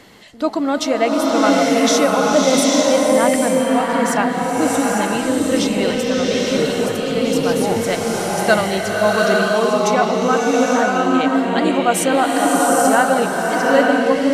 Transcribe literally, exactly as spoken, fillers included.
Tokom noći je registrovano više od pedeset pet naknadnih potresa koji su uznemirili preživjele stanovnike i iscrpljene spasioce. Stanovnici pogođenih područja oplakuju najmilije, a njihova sela, kako su izjavili, izgledaju poput